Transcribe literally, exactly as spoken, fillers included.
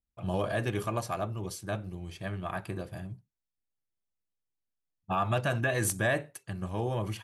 ما هو قادر يخلص على ابنه، بس ده ابنه مش هيعمل معاه كده، فاهم؟ عامة ده اثبات ان هو مفيش